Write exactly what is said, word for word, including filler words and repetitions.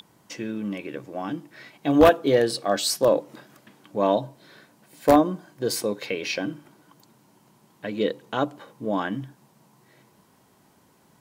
two, negative one. And what is our slope? Well, from this location, I get up one